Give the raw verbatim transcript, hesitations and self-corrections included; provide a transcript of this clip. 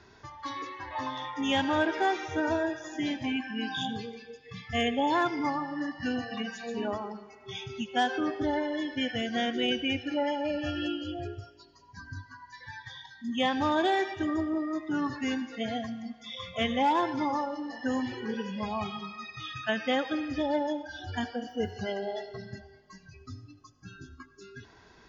Mi amor casó se dividió, el amor duplició, y cada prey divenami di prey. Mi amor tu tu vinten, el amor tu pulmón, canteu inde a perceber.